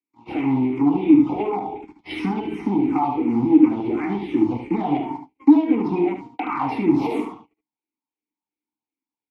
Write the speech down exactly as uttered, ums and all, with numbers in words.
很容易脱落，失去它本质的原始的热量。这种情况大气候